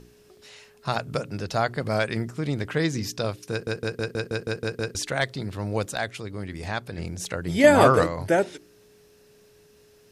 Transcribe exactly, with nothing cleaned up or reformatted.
hot button to talk about, including the crazy stuff that uh, uh, uh, uh, distracting from what's actually going to be happening starting yeah, tomorrow. That, that